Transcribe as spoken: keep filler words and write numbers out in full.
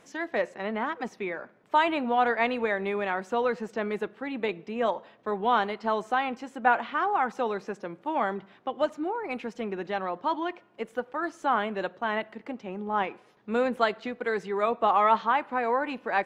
surface, and an atmosphere. Finding water anywhere new in our solar system is a pretty big deal. For one, it tells scientists about how our solar system formed, but what's more interesting to the general public, it's the first sign that a planet could contain life. Moons like Jupiter's Europa are a high priority for